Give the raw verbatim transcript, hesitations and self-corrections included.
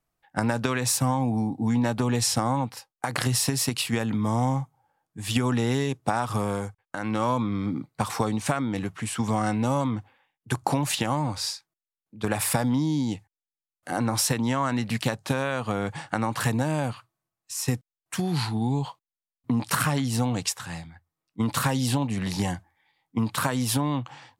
un adolescent ou, ou une adolescente agressé sexuellement, violé par euh, un homme, parfois une femme, mais le plus souvent un homme, de confiance, de la famille, un enseignant, un éducateur, euh, un entraîneur, c'est toujours une trahison extrême, une trahison du lien, une trahison